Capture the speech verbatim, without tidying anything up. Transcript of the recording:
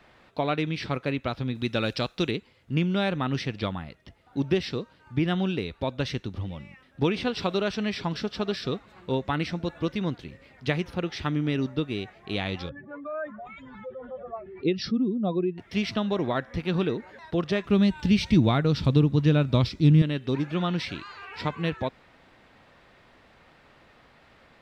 কলাডেমি সরকারি প্রাথমিক বিদ্যালয় চত্বরে নিম্ন আয়ের মানুষের জমায়েত, উদ্দেশ্য বিনামূল্যে পদ্মা সেতু ভ্রমণ। বরিশাল সদর আসনের সংসদ সদস্য ও পানি সম্পদ প্রতিমন্ত্রী জাহিদ ফারুক শামীমের উদ্যোগে এই আয়োজন। এর শুরু নগরীর ত্রিশ নম্বর ওয়ার্ড থেকে হলেও পর্যায়ক্রমে ত্রিশটি ওয়ার্ড ও সদর উপজেলার দশ ইউনিয়নের দরিদ্র মানুষই স্বপ্নের পথ